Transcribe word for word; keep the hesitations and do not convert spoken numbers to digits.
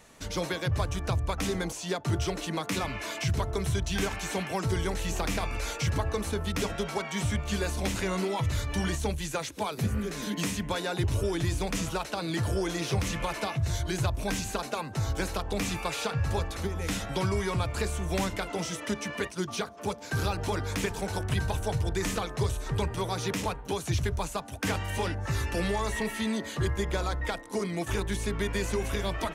J'enverrai pas du taf bâclé même s'il y a peu de gens qui m'acclament. Je suis pas comme ce dealer qui s'embranle de lion qui s'accable. Je suis pas comme ce videur de boîte du sud qui laisse rentrer un noir tous les cent visages pâles. Ici bas y'a les pros et les anti-zlatan, les gros et les gentils bâtards, les apprentis Saddam. Reste attentif à chaque pote. Dans l'eau y'en a très souvent un qui attend juste que tu pètes le jackpot. Ras-le-bol d'être encore pris parfois pour des sales gosses. Dans le peurage j'ai pas de boss et je fais pas ça pour quatre folles. Pour moi un son fini est égal à quatre cônes. M'offrir du C B D c'est offrir un pack